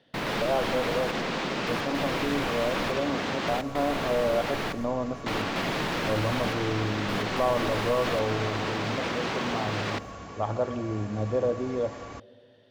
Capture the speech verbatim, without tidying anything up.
بصراحة شوية دلوقتي، بس أنا كان في حتّة دايمًا سمعت عنها آآ حتّة إن هو الناس اللي اللي هُم بي بيطلعوا الأبراج أو الناس اللي هي بتجمع ال الأحجار النادرة ديّة.